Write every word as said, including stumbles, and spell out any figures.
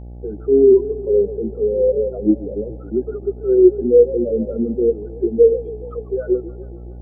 El sur, por el centro de Galicia, ¿no? Pero que estoy fundamentalmente en cuestiones sociales.